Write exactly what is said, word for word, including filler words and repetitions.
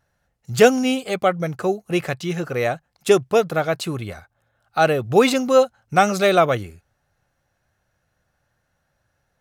जोंनि एपार्टमेन्टखौ रैखाथि होग्राया जोबोद रागा-थिउरिया आरो बयजोंबो नांज्लायलाबायो!